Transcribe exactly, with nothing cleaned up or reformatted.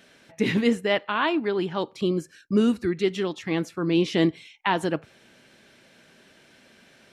is that I really help teams move through digital transformation as it applies